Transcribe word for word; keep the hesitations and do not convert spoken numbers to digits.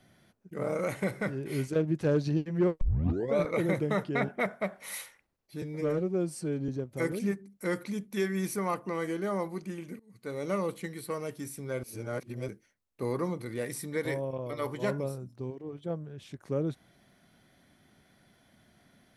E, özel bir tercihim yok. Öyle denk geliyor. Şimdi Bunları da söyleyeceğim tabii. Öklit, Öklit diye bir isim aklıma geliyor ama bu değildir muhtemelen. O çünkü sonraki isimler sizin halime doğru mudur? Ya isimleri bana Aa, okuyacak mısın? valla doğru hocam. Şıkları